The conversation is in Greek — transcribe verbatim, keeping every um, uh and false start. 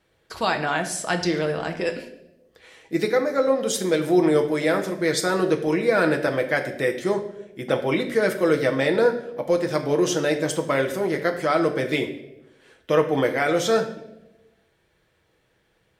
Quite nice. I do really like it. Ειδικά μεγαλώνοντας στη Μελβούρνη, όπου οι άνθρωποι αισθάνονται πολύ άνετα με κάτι τέτοιο, ήταν πολύ πιο εύκολο για μένα από ότι θα μπορούσε να ήταν στο παρελθόν για κάποιο άλλο παιδί. Τώρα που μεγάλωσα,